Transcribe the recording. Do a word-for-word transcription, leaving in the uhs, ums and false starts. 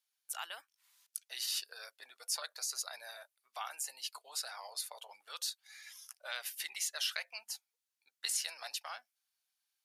uns alle. Ich äh, bin überzeugt, dass das eine wahnsinnig große Herausforderung wird. Äh, finde ich es erschreckend, ein bisschen manchmal.